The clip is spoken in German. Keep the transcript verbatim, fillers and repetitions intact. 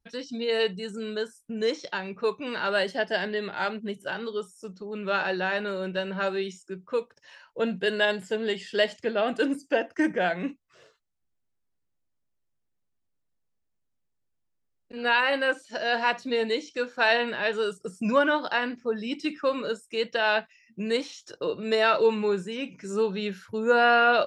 Ich mir diesen Mist nicht angucken, aber ich hatte an dem Abend nichts anderes zu tun, war alleine und dann habe ich es geguckt und bin dann ziemlich schlecht gelaunt ins Bett gegangen. Nein, das äh, hat mir nicht gefallen. Also es ist nur noch ein Politikum. Es geht da nicht mehr um Musik, so wie früher.